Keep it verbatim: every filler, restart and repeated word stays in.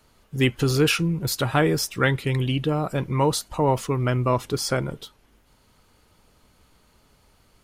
The position is the highest-ranking leader and most powerful member of the Senate.